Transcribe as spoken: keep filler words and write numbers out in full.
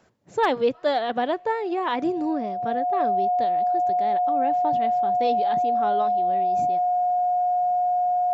so I waited by the time ya I didn't know eh by the time I waited right cause the guy like oh very fast very fast then if you ask him how long he won't really say